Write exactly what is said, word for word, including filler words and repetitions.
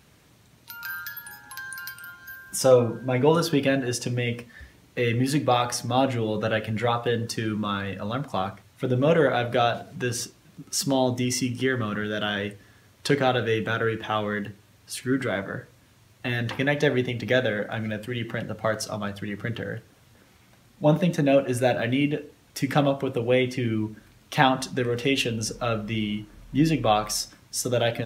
So my goal this weekend is to make a music box module that I can drop into my alarm clock. For the motor, I've got this small D C gear motor that I took out of a battery-powered screwdriver. And to connect everything together, I'm going to three D print the parts on my three D printer. One thing to note is that I need to come up with a way to count the rotations of the music box so that I can